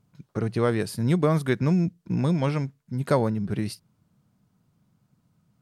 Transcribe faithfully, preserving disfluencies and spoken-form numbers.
противовес. New Balance говорит, ну, мы можем никого не привести.